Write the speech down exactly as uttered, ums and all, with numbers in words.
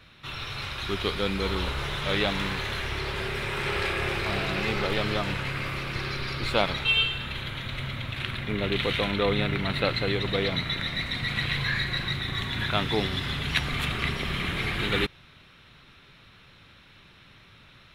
Pucuk daun baru. Ayam. Nah, ini bayam yang besar. Tinggal dipotong daunnya, dimasak sayur bayam. Kangkung. Tinggal